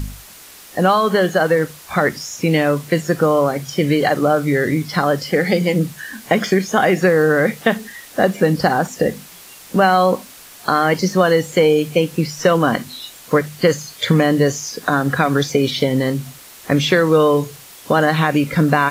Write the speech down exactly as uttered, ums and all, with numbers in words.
And all those other parts, you know, physical activity. I love your utilitarian exerciser. That's fantastic. Well, uh, I just want to say thank you so much for this tremendous um, conversation. And I'm sure we'll want to have you come back